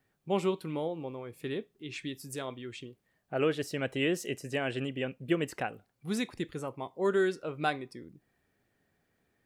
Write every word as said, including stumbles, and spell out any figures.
Bonjour tout le monde, mon nom est Philippe et je suis étudiant en biochimie. Allô, je suis Mathéus, étudiant en génie bio- biomédical. Vous écoutez présentement Orders of Magnitude.